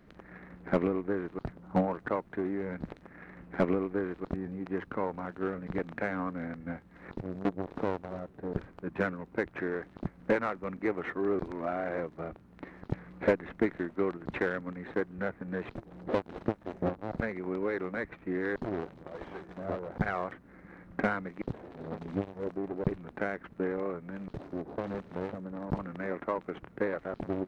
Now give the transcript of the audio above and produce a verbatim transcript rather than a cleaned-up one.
have a little visit with you. I want to talk to you and have a little visit with you, and you just call my girl and you get in town, and uh, we'll talk about uh, the general picture. They're not going to give us a rule. I have uh, had the speaker go to the chairman. He said nothing this year. I think if we wait till next year, out of the House, time it gets, we'll be debating the tax bill, and then we'll fund it coming on, and they'll talk us to death.